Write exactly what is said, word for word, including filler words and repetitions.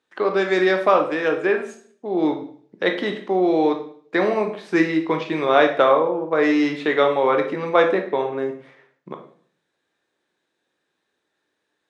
que eu deveria fazer. Às vezes, tipo, é que, tipo, tem um, se continuar e tal, vai chegar uma hora que não vai ter como, né?